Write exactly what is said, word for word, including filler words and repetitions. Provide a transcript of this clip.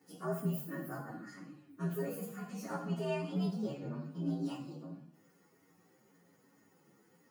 die Aufmerksamkeit sauber machen. Und so ist es praktisch auch mit der Energieerhöhung, Energieanhebung.